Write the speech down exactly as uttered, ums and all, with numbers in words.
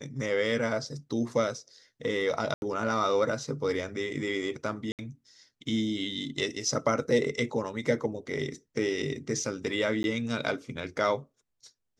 neveras, estufas, eh, algunas lavadoras se podrían di- dividir también y e- esa parte económica como que te, te saldría bien al, al fin y al cabo.